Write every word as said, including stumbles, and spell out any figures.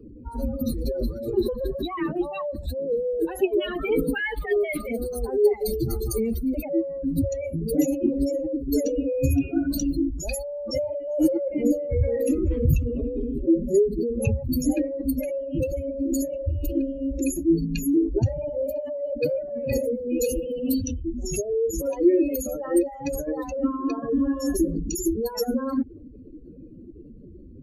Yeah, we got. Okay, now this five sentences. Okay. If you get